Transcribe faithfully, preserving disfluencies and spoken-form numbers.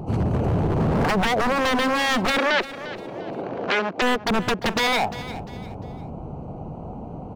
Abang ini namanya Garut untuk penutup kepala.